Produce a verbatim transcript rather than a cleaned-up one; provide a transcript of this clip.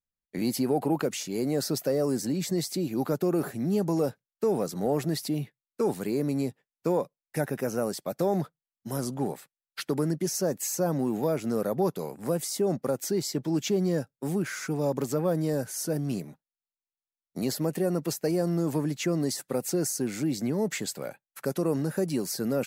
Ведь его круг общения состоял из личностей, у которых не было то возможностей, то времени, то, как оказалось потом, мозгов, чтобы написать самую важную работу во всем процессе получения высшего образования самим. Несмотря на постоянную вовлеченность в процессы жизни общества, в котором находился наш